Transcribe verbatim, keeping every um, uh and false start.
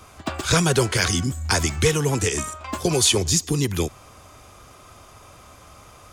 Ramadan Karim avec Belle Hollandaise. Promotion disponible dans